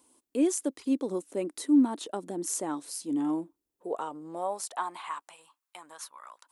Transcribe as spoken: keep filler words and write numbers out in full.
It's the people who think too much of themselves, you know, who are most unhappy in this world.